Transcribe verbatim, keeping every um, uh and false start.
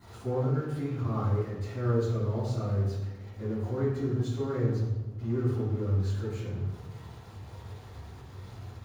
four hundred feet high and terraced on all sides, and according to historians, beautiful beyond description.